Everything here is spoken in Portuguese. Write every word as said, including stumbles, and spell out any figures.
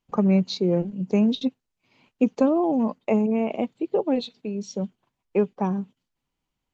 com a minha tia, entende? Então, é, é fica mais difícil eu estar.